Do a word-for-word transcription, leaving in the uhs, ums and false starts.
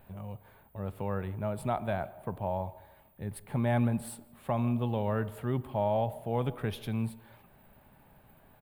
you know, or authority. No, it's not that for Paul. It's commandments from the Lord through Paul for the Christians